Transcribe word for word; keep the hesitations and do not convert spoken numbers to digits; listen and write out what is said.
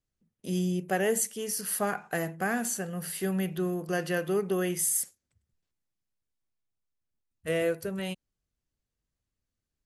E parece que isso fa- é, passa no filme do Gladiador dois. É, eu também.